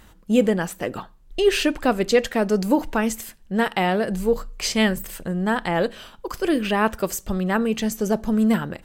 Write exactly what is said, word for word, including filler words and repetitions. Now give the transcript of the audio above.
jedenastego. I szybka wycieczka do dwóch państw na L, dwóch księstw na L, o których rzadko wspominamy i często zapominamy.